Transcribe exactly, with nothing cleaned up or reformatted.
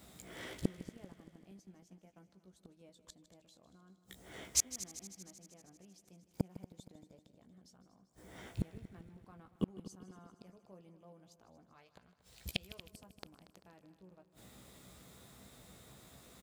Siellähän hän ensimmäisen kerran tutustui Jeesuksen persoonaan. Siellä näin ensimmäisen kerran ristin ja lähetystyöntekijän, hän sanoo. Ja ryhmän mukana luin sanaa ja rukoilin lounastauon aikana. Ei ollut sattuma, että päädyin turvat...